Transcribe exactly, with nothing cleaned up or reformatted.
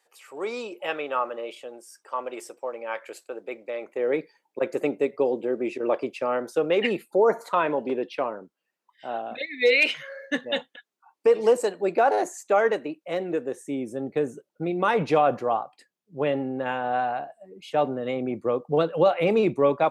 three Emmy nominations, comedy supporting actress for The Big Bang Theory. I'd like to think that Gold Derby's your lucky charm. So maybe fourth time will be the charm. Uh, maybe. Yeah. But listen, we got to start at the end of the season because, I mean, my jaw dropped when uh, Sheldon and Amy broke. Well, well, Amy broke up